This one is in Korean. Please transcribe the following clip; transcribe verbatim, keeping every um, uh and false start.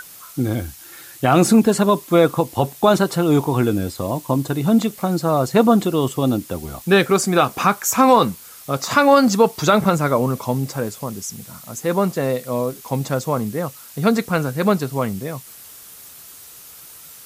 네. 양승태 사법부의 법관 사찰 의혹과 관련해서 검찰이 현직 판사 세 번째로 소환했다고요? 네, 그렇습니다. 박상원 창원지법 부장판사가 오늘 검찰에 소환됐습니다. 세 번째 어, 검찰 소환인데요. 현직 판사 세 번째 소환인데요.